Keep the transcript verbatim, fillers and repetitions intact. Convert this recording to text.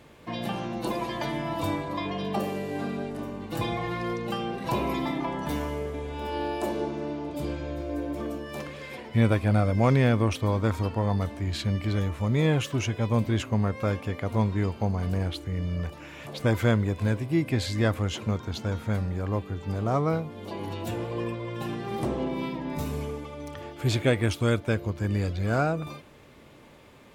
Είναι τα κενά δαιμόνια εδώ στο δεύτερο πρόγραμμα της Ελληνικής Ραδιοφωνίας στους εκατόν τρία κόμμα επτά και εκατόν δύο κόμμα εννέα στην, στα εφ εμ για την Αττική και στις διάφορες συχνότητες στα εφ εμ για ολόκληρη την Ελλάδα. Φυσικά και στο ερτέκο τελεία τζι άρ.